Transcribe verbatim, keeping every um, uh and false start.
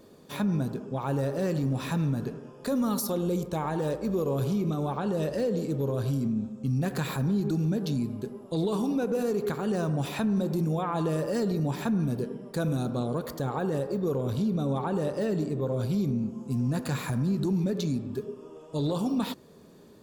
محمد وعلى آل محمد كما صليت على إبراهيم وعلى آل إبراهيم إنك حميد مجيد. اللهم بارك على محمد وعلى آل محمد كما باركت على إبراهيم وعلى آل إبراهيم إنك حميد مجيد. اللهم